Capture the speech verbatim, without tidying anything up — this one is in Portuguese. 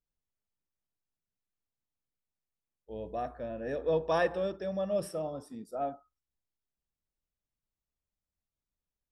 Pô, bacana. Eu, meu pai, então eu tenho uma noção, assim, sabe?